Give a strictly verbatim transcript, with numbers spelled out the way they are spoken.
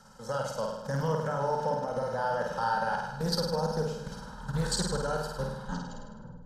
Zašto? Ne można opomba dodavati para. Nisu platili, nisi podaci pod...